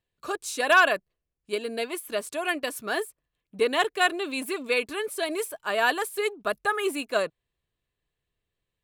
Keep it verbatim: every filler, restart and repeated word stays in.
کھوٚت شرارت ییٚلہ نٔوس ریسٹورانٹس منٛز ڈنر کرنہٕ وز ویٹرن سٲنس عیالس سۭتۍ بدتمیزی کٔر۔